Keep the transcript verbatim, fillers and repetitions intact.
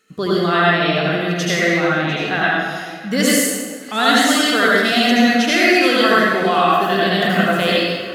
blue limeade, I'm going to do cherry limeade. Uh, this, honestly, for a can, cherry is really hard to pull off.